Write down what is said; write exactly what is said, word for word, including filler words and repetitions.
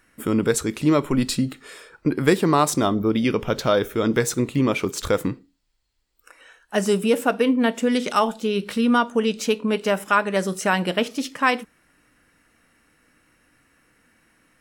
für eine bessere Klimapolitik? Und welche Maßnahmen würde Ihre Partei für einen besseren Klimaschutz treffen? Also wir verbinden natürlich auch die Klimapolitik mit der Frage der sozialen Gerechtigkeit.